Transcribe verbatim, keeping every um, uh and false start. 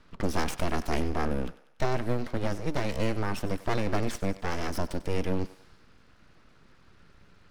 Puzász keretein belül. Tervünk, hogy az idei év második felében ismét pályázatot érünk.